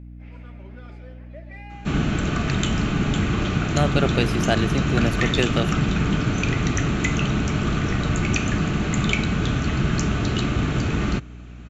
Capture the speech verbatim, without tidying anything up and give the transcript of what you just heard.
No, pero pues si sales sin que una escuches dos.